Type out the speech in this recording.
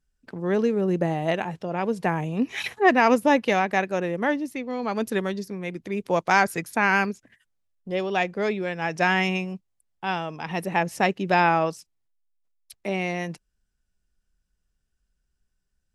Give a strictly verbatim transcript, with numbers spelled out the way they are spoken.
Really, really bad. I thought I was dying. And I was like, yo, I got to go to the emergency room. I went to the emergency room maybe three, four, five, six times. They were like, girl, you are not dying. Um, I had to have psych evals. And